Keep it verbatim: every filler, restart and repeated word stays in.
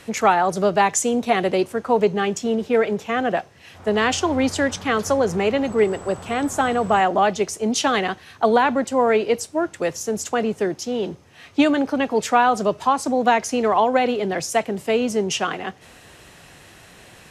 Trials of a vaccine candidate for COVID nineteen here in Canada. The National Research Council has made an agreement with CanSino Biologics in China, a laboratory it's worked with since twenty thirteen. Human clinical trials of a possible vaccine are already in their second phase in China.